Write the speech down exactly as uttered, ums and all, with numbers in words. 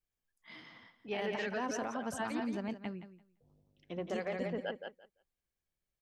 يا آه، بحبها للدرجة دي بصراحة، بسمعها من بتسهري؟ زمان قوي. إيه للدرجة دي؟